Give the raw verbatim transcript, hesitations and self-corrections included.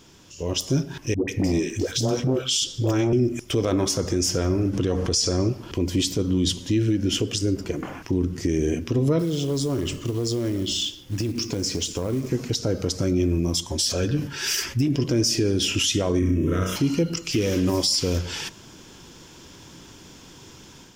resposta é que as temas têm toda a nossa atenção, preocupação, do ponto de vista do Executivo e do seu Presidente de Câmara. Porque, por várias razões, por razões de importância histórica que as taipas têm no nosso concelho, de importância social e demográfica, porque é a nossa